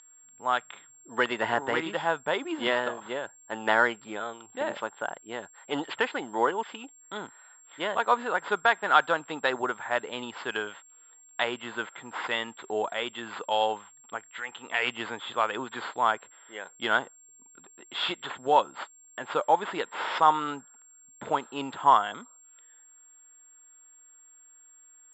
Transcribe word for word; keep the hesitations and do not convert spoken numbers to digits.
like ready to have ready babies. to have babies. And yeah, stuff. yeah, and married young, things yeah. like that. Yeah, and especially in royalty. Mm. Yeah, like obviously, like so back then, I don't think they would have had any sort of ages of consent or ages of like drinking ages and shit like that. It was just like, yeah, you know, shit just was. And so obviously at some point in time,